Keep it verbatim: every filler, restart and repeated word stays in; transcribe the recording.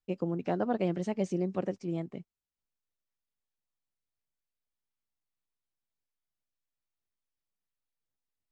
que comunicando porque hay empresas que sí le importa el cliente.